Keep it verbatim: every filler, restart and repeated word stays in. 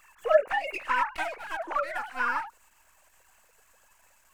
สนใจสิคะใกล้ค่าทัวร์ด้วยเหรอคะ